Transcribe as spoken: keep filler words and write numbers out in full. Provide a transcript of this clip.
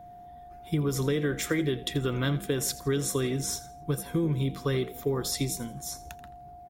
He was later traded to the Memphis Grizzlies, with whom he played four seasons.